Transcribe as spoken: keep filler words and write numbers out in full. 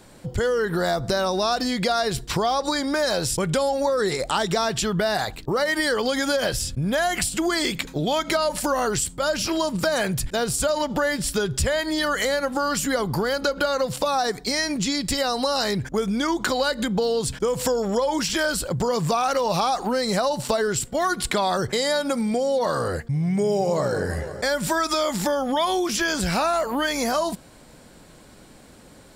paragraph that a lot of you guys probably missed, but don't worry, I got your back. Right here, look at this. Next week, look out for our special event that celebrates the ten year anniversary of Grand Theft Auto five in G T A Online with new collectibles, the ferocious Bravado Hot Ring Hellfire sports car, and more. More. And for the ferocious Hot Ring Hellfire